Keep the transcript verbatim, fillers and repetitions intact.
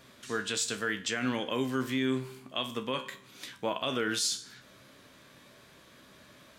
were just a very general overview of the book, while others